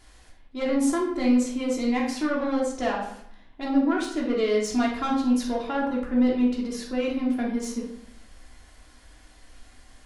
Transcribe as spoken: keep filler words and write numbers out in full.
Yet in some things he is inexorable as death, and the worst of it is, my conscience will hardly permit me to dissuade him from his